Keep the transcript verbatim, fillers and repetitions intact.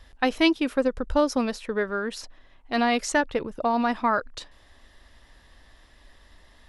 I thank you for the proposal, Mister Rivers, and I accept it with all my heart.